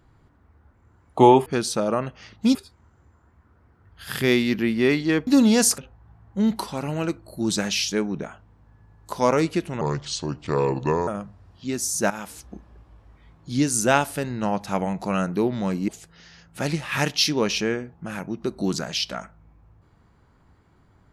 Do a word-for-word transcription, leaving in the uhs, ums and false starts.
گفت پسران می خیریه دنیا اون کارا مال گذشته بودن، کارایی که تو عکسا کردم یه ضعف بود، یه ضعف ناتوان کننده و مایه، ولی هر چی باشه مربوط به گذشته.